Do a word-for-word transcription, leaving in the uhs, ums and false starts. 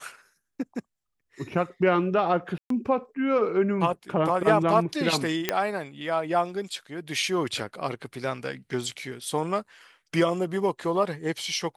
Uçak bir anda arkasını patlıyor, önüm Pat, pat, ya kanatlarından mı patlıyor filan. işte, aynen ya, yangın çıkıyor, düşüyor uçak, arka planda gözüküyor. Sonra bir anda bir bakıyorlar, hepsi şok